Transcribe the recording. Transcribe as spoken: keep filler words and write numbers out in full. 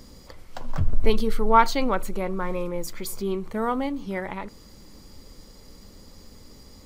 Thank you for watching. Once again, my name is Christine Thurlman here at